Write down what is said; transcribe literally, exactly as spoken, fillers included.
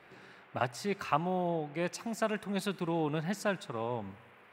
마치 감옥의 창살을 통해서 들어오는 햇살처럼